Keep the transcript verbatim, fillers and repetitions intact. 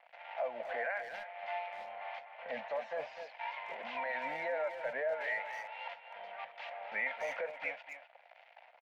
agujerar. Entonces me di a la tarea de, de ir con Cartier